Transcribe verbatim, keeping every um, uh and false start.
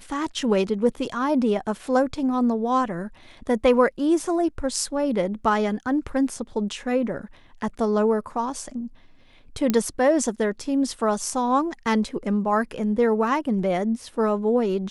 infatuated with the idea of floating on the water that they were easily persuaded by an unprincipled trader at the lower crossing to dispose of their teams for a song and to embark in their wagon beds for a voyage